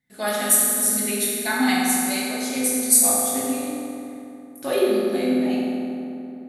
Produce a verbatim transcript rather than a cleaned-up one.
Porque eu acho que é essa que eu consigo me identificar mais. E aí eu achei esse de software e tô indo, tô indo bem.